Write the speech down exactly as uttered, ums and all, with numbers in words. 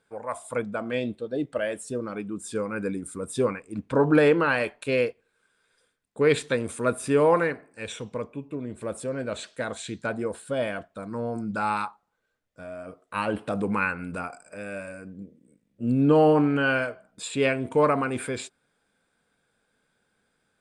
un raffreddamento dei prezzi e una riduzione dell'inflazione. Il problema è che questa inflazione è soprattutto un'inflazione da scarsità di offerta, non da eh, alta domanda. Eh, non si è ancora manifestata